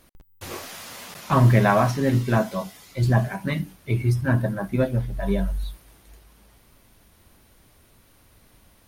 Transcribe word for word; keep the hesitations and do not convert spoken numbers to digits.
Aunque la base del plato es la carne, existen alternativas vegetarianas.